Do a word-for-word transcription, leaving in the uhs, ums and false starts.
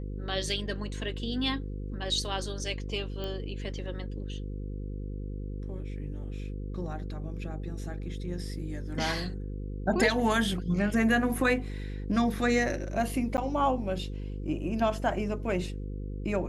mas ainda muito fraquinha, mas só às onze é que teve efetivamente luz. Pois, e nós, claro, estávamos já a pensar que isto ia, ia durar até Pois, hoje, pelo menos ainda não foi, não foi eh, assim tão mal, mas e, e nós tá, e depois eu,